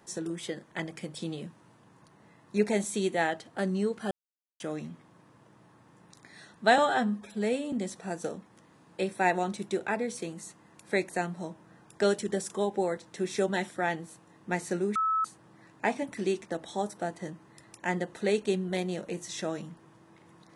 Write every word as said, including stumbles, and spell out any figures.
solution and continue. You can see that a new puzzle is showing. While I'm playing this puzzle, if I want to do other things, for example, go to the scoreboard to show my friends my solutions, I can click the pause button and the play game menu is showing.